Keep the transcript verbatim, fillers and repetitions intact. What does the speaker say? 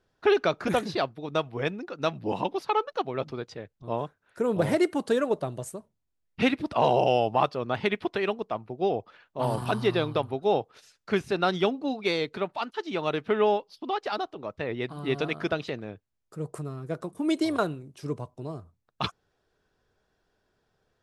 그러니까 그 당시 안 보고 난 뭐 했는가, 난 뭐 하고 살았는가 몰라 도대체. 어. 어? 그럼 뭐 어. 해리포터 이런 것도 안 봤어? 해리포터, 어, 맞아. 나 해리포터 이런 것도 안 보고, 어, 반지의 제왕도 안 아, 보고, 글쎄, 난 영국의 그런 판타지 영화를 별로 선호하지 않았던 것 같아. 예, 예전에 그 아, 당시에는. 그렇구나. 약간 어. 코미디만 주로 봤구나.